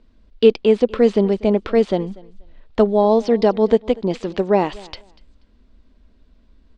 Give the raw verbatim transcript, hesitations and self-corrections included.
It is a prison within a prison. The walls are double the thickness of the rest.